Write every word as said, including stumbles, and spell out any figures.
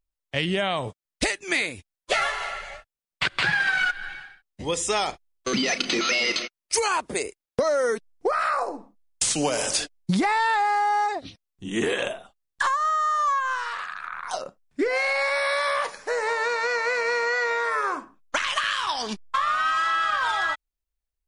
Hey, yo, hit me! What's up? Drop it! Bird! Wow! Sweat! Yeah! Yeah! Ah! Yeah! Right on! Ah!